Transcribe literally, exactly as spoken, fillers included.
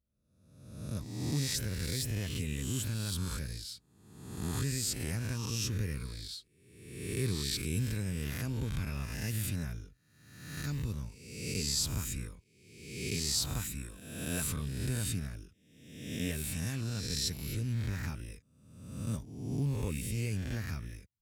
Un extraterrestre a quien le gustan las mujeres. Mujeres que andan con superhéroes. Héroes que entran en el campo para la batalla final. Campo no, el espacio. El espacio, la frontera final. Y al final una persecución implacable. No, un policía implacable.